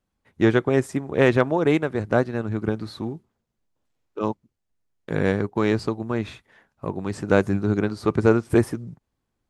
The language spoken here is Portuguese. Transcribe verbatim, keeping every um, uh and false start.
E eu já conheci, é, já morei, na verdade, né, no Rio Grande do Sul. Então, é, eu conheço algumas, algumas cidades ali do Rio Grande do Sul, apesar de eu ter sido